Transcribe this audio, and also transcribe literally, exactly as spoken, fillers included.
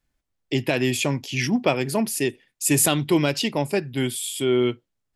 Et t'as des Chiang qui jouent, par exemple, c'est c'est symptomatique en fait de ce